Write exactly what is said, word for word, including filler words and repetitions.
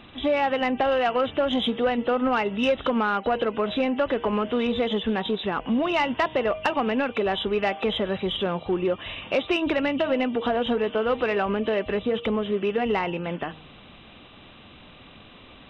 Ese adelantado de agosto se sitúa en torno al diez coma cuatro por ciento, que como tú dices es una cifra muy alta, pero algo menor que la subida que se registró en julio. Este incremento viene empujado sobre todo por el aumento de precios que hemos vivido en la alimentación.